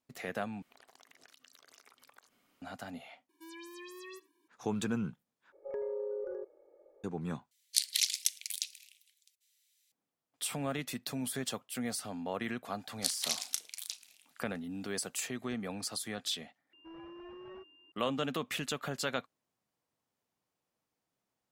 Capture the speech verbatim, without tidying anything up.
대담하다니. 홈즈는 해보며 총알이 뒤통수에 적중해서 머리를 관통했어. 그는 인도에서 최고의 명사수였지. 런던에도 필적할 자가